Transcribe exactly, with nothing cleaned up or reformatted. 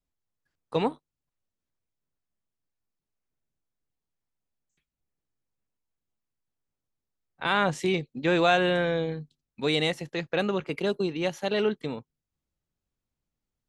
¿Cómo? Ah, sí, yo igual voy en ese, estoy esperando porque creo que hoy día sale el último.